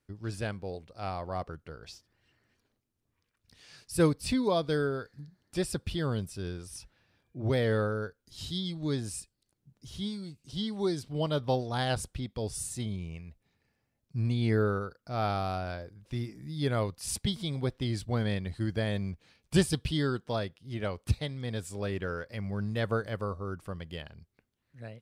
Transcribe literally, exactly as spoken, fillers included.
resembled uh, Robert Durst. So two other disappearances where he was he he was one of the last people seen near uh, the you know speaking with these women who then disappeared like you know ten minutes later and were never ever heard from again. Right.